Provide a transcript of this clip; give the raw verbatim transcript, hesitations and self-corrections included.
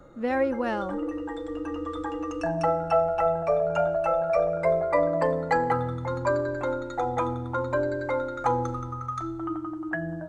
Very well.